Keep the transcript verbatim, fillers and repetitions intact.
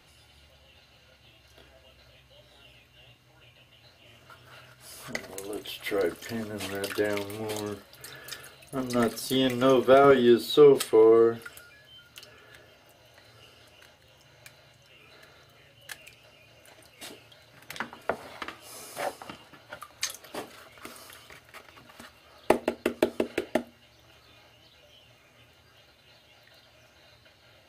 Well, let's try pinning that down more. I'm not seeing no values so far.